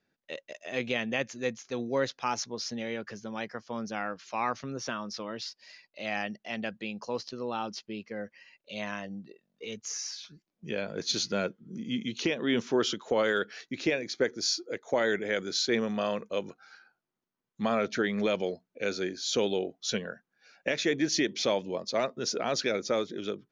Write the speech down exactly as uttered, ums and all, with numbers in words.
again, that's that's the worst possible scenario because the microphones are far from the sound source and end up being close to the loudspeaker, and it's yeah, it's just not. You, you can't reinforce a choir. You can't expect this a choir to have the same amount of monitoring level as a solo singer. Actually, I did see it solved once. Honestly, God, it was a